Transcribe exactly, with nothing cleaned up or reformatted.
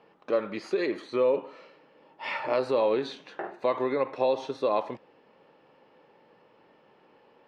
gotta be safe. So, as always, fuck, we're gonna pulse this off.